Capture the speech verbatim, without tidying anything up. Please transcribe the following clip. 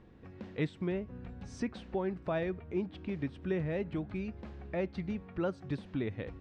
इसमें six point five inch की display है जो कि एच डी प्लस डिस्प्ले है।